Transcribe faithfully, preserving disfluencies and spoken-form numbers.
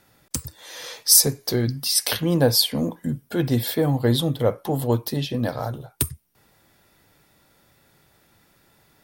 Cette discrimination eut peu d'effet en raison de la pauvreté générale.